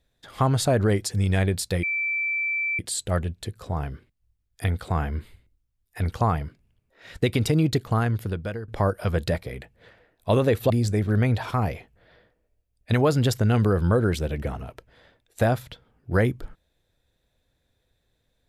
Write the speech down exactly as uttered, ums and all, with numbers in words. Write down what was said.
homicide rates in the United States started to climb and climb and climb. They continued to climb for the better part of a decade. Although they fluctuated, they've remained high. And it wasn't just the number of murders that had gone up. Theft, rape,